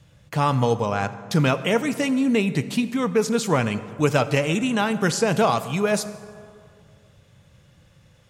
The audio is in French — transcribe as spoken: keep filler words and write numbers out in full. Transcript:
Com mobile app to mail everything you need to keep your business running with up to eighty-nine percent off U S